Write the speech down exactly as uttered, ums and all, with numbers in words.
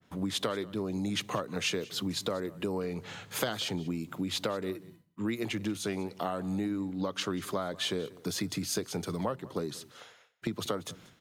We started doing niche partnerships. We started doing Fashion Week. We started reintroducing our new luxury flagship, the C T six, into the marketplace. People started to